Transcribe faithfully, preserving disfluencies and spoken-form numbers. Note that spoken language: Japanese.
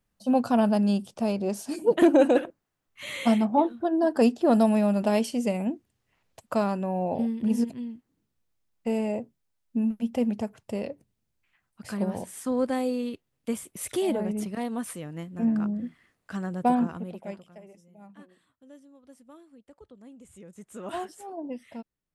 私もカナダに行きたいです。あの、いや、本当になんか息を飲むような大自然とか、あの、うんう水っんうん。て見てみたくて、わかります。そう、壮大です。スケールがないです。違いますよね。なんか、うん。カナダとバンかアメフとかリカと行きたいです、かの自然。あ、バンフ。私も、私、バンフ行ったことないんですよ、実は。あ、そうなんですか。